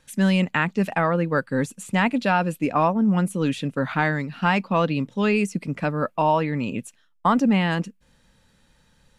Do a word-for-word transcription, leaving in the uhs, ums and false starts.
six million active hourly workers, Snag a Job is the all-in-one solution for hiring high-quality employees who can cover all your needs on demand.